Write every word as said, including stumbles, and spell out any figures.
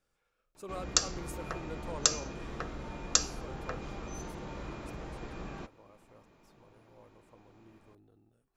Som administrationen talar om. Bara för att man har någon form av nyvunnen